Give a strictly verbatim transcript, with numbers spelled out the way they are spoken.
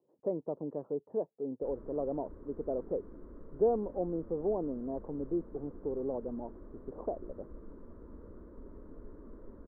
tänkte att hon kanske är trött och inte orkar laga mat, vilket är okej. Döm om min förvåning när jag kommer dit och hon står och lagar mat till sig själv.